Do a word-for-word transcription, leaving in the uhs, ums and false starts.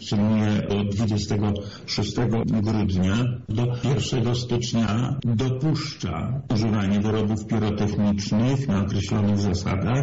przyjmuje od dwudziestego szóstego grudnia do pierwszego stycznia dopuszcza używanie wyrobów pirotechnicznych na określonych zasadach.